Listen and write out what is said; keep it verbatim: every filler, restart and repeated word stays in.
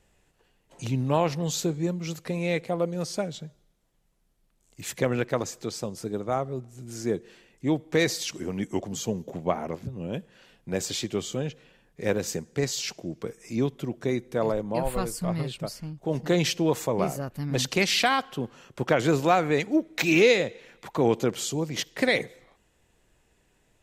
E nós não sabemos de quem é aquela mensagem. E ficamos naquela situação desagradável de dizer, eu peço desculpa, eu, eu como sou um cobarde, não é? Nessas situações, era sempre, peço desculpa, eu troquei de telemóvel eu faço tal, mesmo, tal, sim, com sim. quem estou a falar. Exatamente. Mas que é chato, porque às vezes lá vem, o quê? Porque a outra pessoa diz, credo.